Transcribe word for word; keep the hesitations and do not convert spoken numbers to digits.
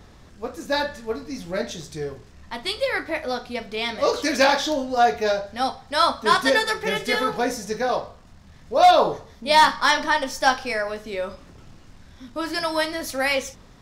What does that? What do these wrenches do? I think they repair. Look, you have damage. Look, there's actual like. Uh, no, no, not another pit. There's different places to go. Whoa. Yeah, I'm kind of stuck here with you. Who's gonna win this race?